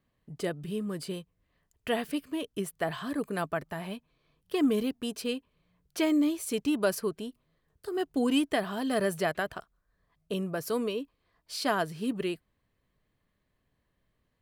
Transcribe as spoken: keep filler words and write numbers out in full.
جب بھی مجھے ٹریفک میں اس طرح رکنا پڑتا ہے کہ میرے پیچھے چنئی سٹی بس ہوتی تو میں پوری طرح لرز جاتا تھا۔ ان بسوں میں شاذ ہی بریک